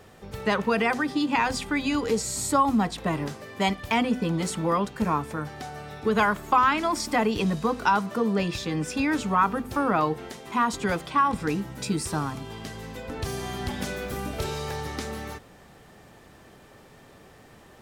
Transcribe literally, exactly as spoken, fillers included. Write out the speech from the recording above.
that whatever He has for you is so much better than anything this world could offer. With our final study in the book of Galatians, here's Robert Furrow, pastor of Calvary, Tucson.